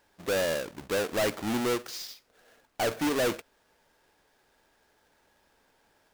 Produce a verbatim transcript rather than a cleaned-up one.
the, the Don't Like remix. I feel like